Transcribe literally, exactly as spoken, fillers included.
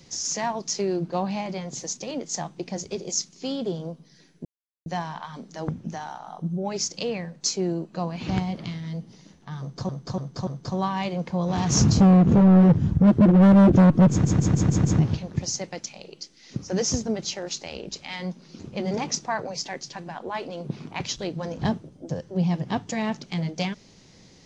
cell to go ahead and sustain itself because it is feeding the, um, the, the moist air to go ahead and um, co co co collide and coalesce to form liquid water droplets that can precipitate. So this is the mature stage. And in the next part, when we start to talk about lightning, actually when the up, the, we have an updraft and a down